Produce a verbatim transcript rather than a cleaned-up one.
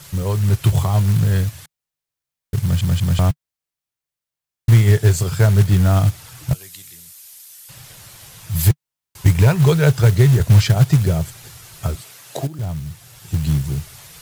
מאוד מתוחם משמע מאזרחי המדינה הרגילים. ובגלל גודל הטרגדיה, כמו שאת הגבת, אז כולם הגיבו.